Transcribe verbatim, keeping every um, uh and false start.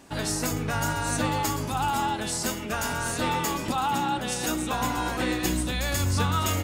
There's somebody, somebody, somebody, somebody, somebody, somebody, somebody.